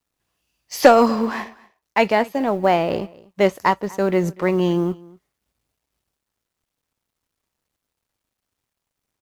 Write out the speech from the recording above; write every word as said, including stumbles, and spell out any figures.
So I guess in a way, this episode is bringing